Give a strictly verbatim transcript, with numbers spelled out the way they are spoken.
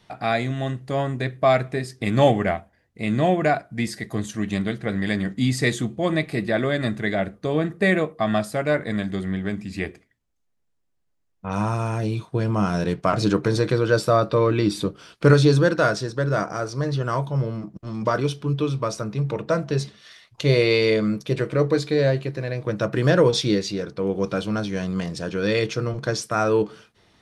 hay un montón de partes en obra, en obra, dizque construyendo el Transmilenio. Y se supone que ya lo deben entregar todo entero a más tardar en el dos mil veintisiete. Ay, hijo de madre, parce, yo pensé que eso ya estaba todo listo. Pero sí es verdad, sí es verdad. Has mencionado como un- un varios puntos bastante importantes que, que yo creo pues que hay que tener en cuenta. Primero, sí es cierto, Bogotá es una ciudad inmensa. Yo de hecho nunca he estado